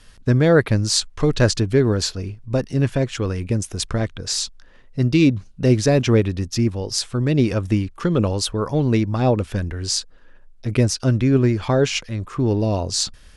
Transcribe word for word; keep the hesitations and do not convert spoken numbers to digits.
The Americans protested vigorously but ineffectually against this practice. Indeed, they exaggerated its evils, for many of the criminals were only mild offenders against unduly harsh and cruel laws.